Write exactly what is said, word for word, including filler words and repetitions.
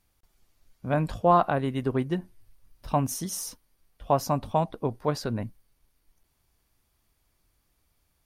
vingt-trois allée des Druides, trente-six, trois cent trente au Poinçonnet